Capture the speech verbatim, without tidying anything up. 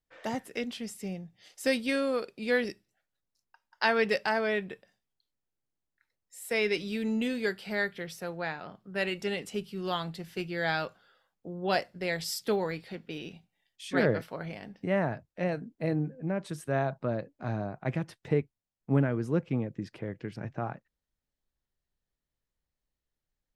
That's interesting. So you you're I would I would say that you knew your character so well that it didn't take you long to figure out what their story could be right Sure. beforehand. Yeah. And and not just that, but uh I got to pick when I was looking at these characters, I thought,